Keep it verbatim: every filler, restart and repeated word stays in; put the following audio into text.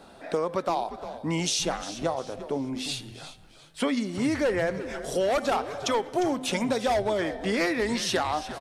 得不到你想要的东西呀。所以一个人活着就不停地要为别人想。